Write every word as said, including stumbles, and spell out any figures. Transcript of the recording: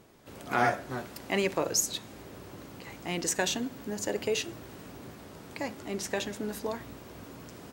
Aye. Aye. Any opposed? Okay. Any discussion on this dedication? Okay. Any discussion from the floor?